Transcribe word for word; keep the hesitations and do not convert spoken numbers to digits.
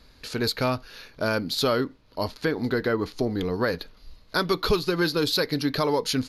for this car. Um, so I think I'm going to go with Formula Red. And because there is no secondary colour option